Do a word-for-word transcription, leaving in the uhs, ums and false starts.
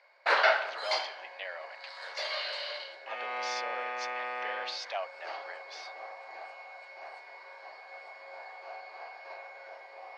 It's relatively narrow in comparison to leatherless swords and bare, stout neck ribs.